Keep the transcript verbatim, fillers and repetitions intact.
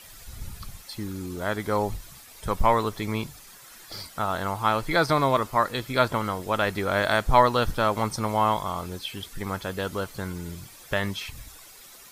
to I had to go to a powerlifting meet uh, in Ohio. If you guys don't know what a power, if you guys don't know what I do, I, I powerlift uh, once in a while. Um, it's just pretty much I deadlift and bench